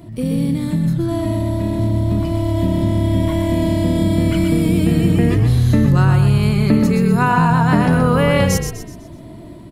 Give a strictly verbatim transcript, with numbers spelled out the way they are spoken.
In a plane flying too high west.